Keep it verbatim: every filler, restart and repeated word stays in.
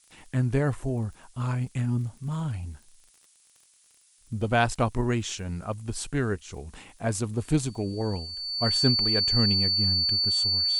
and therefore I am mine. The vast operation of the spiritual, as of the physical world, are simply a turning again to the source.